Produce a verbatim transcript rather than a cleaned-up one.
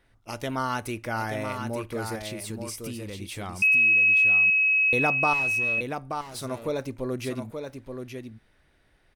La tematica, la tematica è molto esercizio, è di, molto stile, esercizio diciamo. di stile, diciamo. E la base, e la base sono quella tipologia sono di quella tipologia di